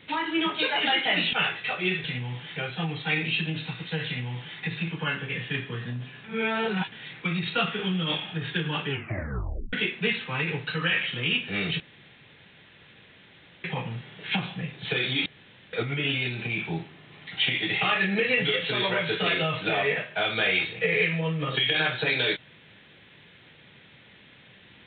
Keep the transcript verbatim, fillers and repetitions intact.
Why do we not do that both ends? In fact, a couple of years ago, someone was saying that you shouldn't stuff a turkey anymore because people won't get food poisoning. Whether you stuff it or not, there still might be a... Cook it this way, or correctly, mm. problem. Trust me. So you... A million people... I had a million hits on my website last year. Amazing. In one month. So you don't have to take notes.